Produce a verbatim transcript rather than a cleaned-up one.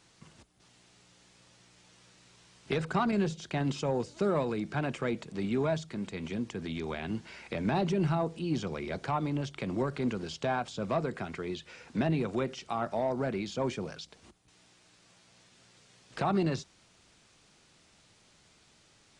If communists can so thoroughly penetrate the U S contingent to the U N, imagine how easily a communist can work into the staffs of other countries, many of which are already socialist. Communists